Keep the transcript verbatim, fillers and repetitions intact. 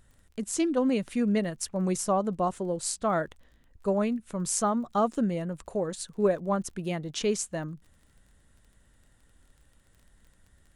It seemed only a few minutes when we saw the buffalo start, going from some of the men, of course, who at once began to chase them.